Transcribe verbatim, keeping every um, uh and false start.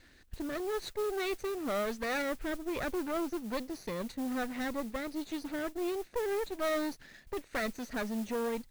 but among your schoolmates and hers there are probably other girls of good descent who have had advantages hardly inferior to those that Frances has enjoyed.